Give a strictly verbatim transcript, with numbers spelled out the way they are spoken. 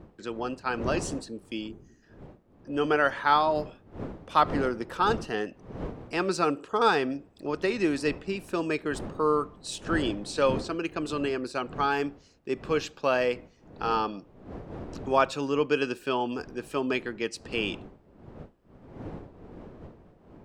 There's a one-time licensing fee. No matter how popular the content, Amazon Prime, what they do is they pay filmmakers per stream. So somebody comes on to Amazon Prime, they push play, um, watch a little bit of the film, the filmmaker gets paid.